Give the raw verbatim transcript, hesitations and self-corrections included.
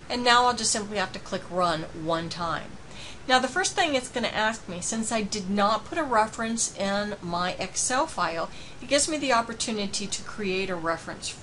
And now I'll just simply have to click Run one time. Now the first thing it's going to ask me, since I did not put a reference in my Excel file, it gives me the opportunity to create a reference